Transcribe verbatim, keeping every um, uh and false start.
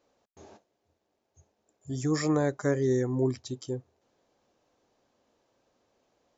южная корея мультики